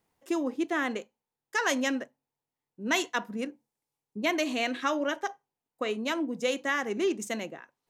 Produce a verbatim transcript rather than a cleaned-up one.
kew hitaande kala ñande nayi avril ñande heen hawrata koye ñalngu jeytaare leydi Sénégal